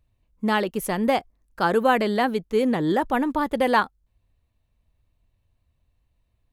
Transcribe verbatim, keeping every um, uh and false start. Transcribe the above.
நாளைக்கு சந்தை, கருவாடு எல்லாம் வித்து நல்லா பணம் பாத்துடலாம்.